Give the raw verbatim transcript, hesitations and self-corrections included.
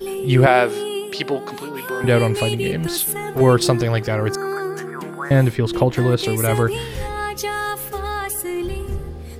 you have people completely burned out on fighting games or something like that, or it's and it feels cultureless or whatever.